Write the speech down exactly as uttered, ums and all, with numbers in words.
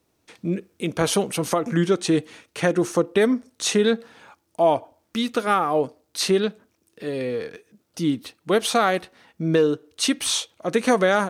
en person, som folk lytter til, kan du få dem til at bidrage til øh, dit website med tips, og det kan jo være